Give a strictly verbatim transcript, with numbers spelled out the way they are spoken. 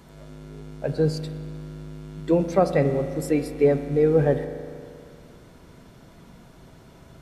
I just don't trust anyone who says they have never had